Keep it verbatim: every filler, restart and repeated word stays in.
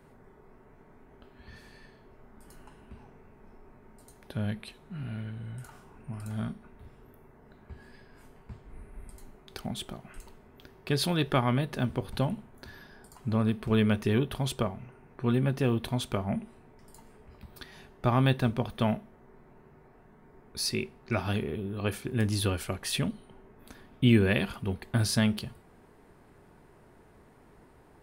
Tac. Euh, voilà. Transparent. Quels sont les paramètres importants dans les, pour les matériaux transparents? Pour les matériaux transparents, paramètre important, c'est l'indice de réfraction, I E R, donc un virgule cinq